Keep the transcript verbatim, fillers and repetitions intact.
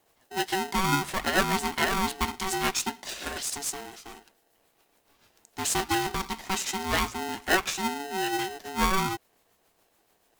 We can pay for everything else, but it is actually costs anything. There's something about the question rather than the action, and then